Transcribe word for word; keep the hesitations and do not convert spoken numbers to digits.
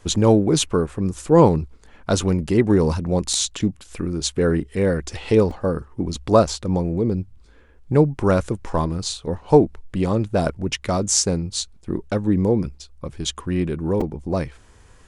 was no whisper from the throne, as when Gabriel had once stooped through this very air to hail her who was blessed among women. No breath of promise or hope beyond that which God sends through every moment of his created robe of life.